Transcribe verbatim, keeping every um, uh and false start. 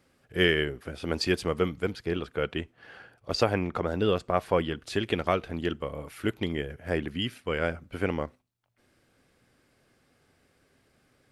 Øh, så man siger til mig, hvem, hvem skal ellers gøre det? Og så er han kommet herned også bare for at hjælpe til generelt. Han hjælper flygtninge her i Lviv, hvor jeg befinder mig.